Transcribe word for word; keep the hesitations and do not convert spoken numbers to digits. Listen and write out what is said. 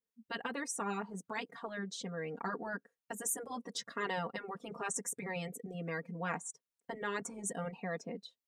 but others saw his bright-colored, shimmering artwork as a symbol of the Chicano and working-class experience in the American West, a nod to his own heritage.